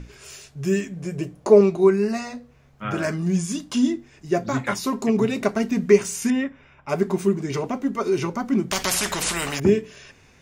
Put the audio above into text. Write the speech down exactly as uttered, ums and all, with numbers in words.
des, des, des Congolais ah. de la musique qui, il n'y a pas un seul Congolais qui n'a pas été bercé avec Koffi Olomide. J'aurais pas pu, j'aurais pas pu ne pas passer Koffi Olomide.